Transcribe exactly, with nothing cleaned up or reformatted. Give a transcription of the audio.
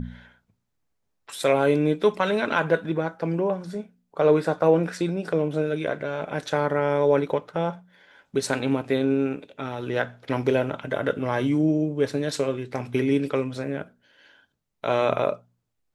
Selain itu palingan adat di Batam doang sih. Kalau wisatawan ke sini, kalau misalnya lagi ada acara wali kota, bisa nikmatin uh, lihat penampilan ada adat Melayu, biasanya selalu ditampilin kalau misalnya uh,